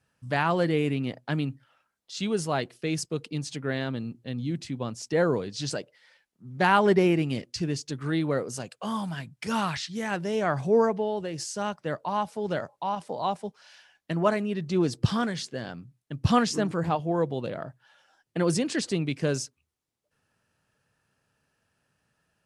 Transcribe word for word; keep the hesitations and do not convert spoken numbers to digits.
validating it. I mean, she was like Facebook, Instagram, and, and YouTube on steroids, just like validating it to this degree where it was like, oh my gosh, yeah, they are horrible. They suck. They're awful. They're awful, awful. And what I need to do is punish them and punish them for how horrible they are. And it was interesting because